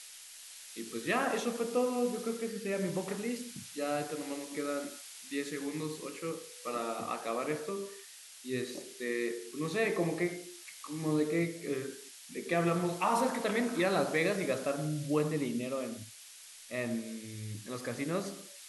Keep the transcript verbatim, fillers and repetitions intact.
Y pues ya, eso fue todo. Yo creo que ese sería mi bucket list. Ya ahorita nomás nos quedan diez segundos, ocho para acabar esto. Y este, no sé, como que, como de qué, eh, de qué hablamos. Ah, sabes que también ir a Las Vegas y gastar un buen de dinero en, en, en los casinos